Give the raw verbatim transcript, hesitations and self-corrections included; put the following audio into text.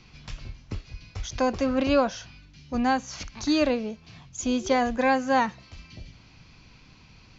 Что ты врешь? У нас в Кирове сейчас гроза.